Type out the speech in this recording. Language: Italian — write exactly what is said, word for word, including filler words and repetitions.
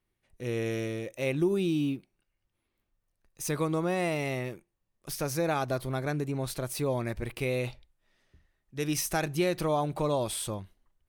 E, e lui, secondo me, stasera ha dato una grande dimostrazione, perché devi star dietro a un colosso.